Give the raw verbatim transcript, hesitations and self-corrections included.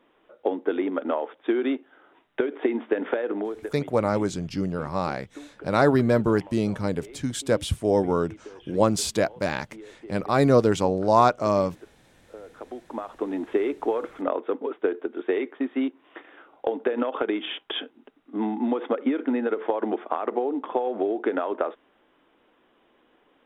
I think when I was in junior high, and I remember it being kind of two steps forward, one step back. And I know there's a lot of Und dann nachher ist, muss man irgendeiner Form auf Arvon kommen, wo genau das